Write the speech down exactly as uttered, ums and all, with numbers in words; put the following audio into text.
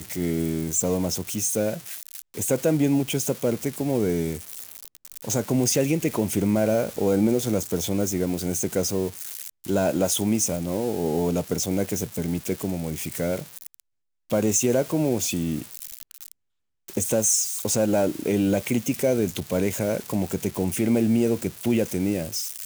que es sadomasoquista, está también mucho esta parte como de, o sea, como si alguien te confirmara, o al menos en las personas, digamos, en este caso, la, la sumisa, ¿no? O, o la persona que se permite como modificar, pareciera como si estás, o sea, la, la crítica de tu pareja como que te confirma el miedo que tú ya tenías.